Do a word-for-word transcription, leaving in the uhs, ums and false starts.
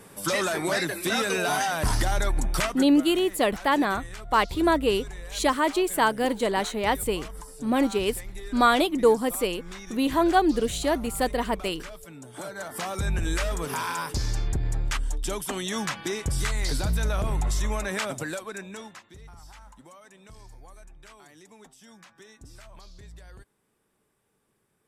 निमगिरी चढताना पाठीमागे शहाजी सागर जलाशयाचे म्हणजेच माणिकडोहचे विहंगम दृश्य दिसत राहते.